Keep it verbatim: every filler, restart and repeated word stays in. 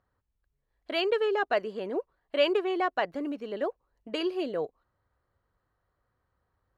రెండువేల పదిహేను, రెండువేల పద్దెనిమిదిలలో ఢిల్లీలో